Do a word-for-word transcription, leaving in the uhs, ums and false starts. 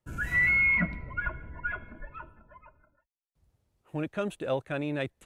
When it comes to elk hunting, I